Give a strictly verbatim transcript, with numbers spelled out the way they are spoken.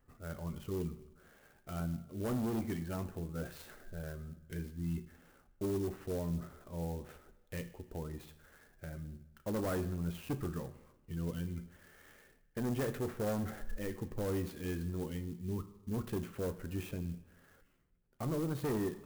uh, on its own. And one really good example of this um, is the oral form of equipoise, um, otherwise known as Superdrol. You know, in in injectable form, equipoise is noting, not, noted for producing, I'm not going to say